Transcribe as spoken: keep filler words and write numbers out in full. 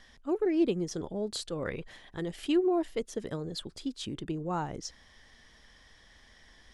Overeating is an old story, and a few more fits of illness will teach you to be wise.